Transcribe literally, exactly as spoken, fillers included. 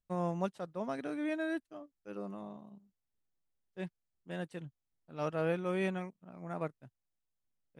O Molchat Doma creo que viene de hecho, pero no. Sí, viene a Chile. La otra vez lo vi en al- alguna parte.